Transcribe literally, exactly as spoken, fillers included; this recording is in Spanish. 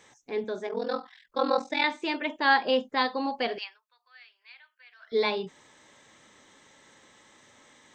Entonces uno, como sea, siempre está, está como perdiendo un poco de dinero, pero la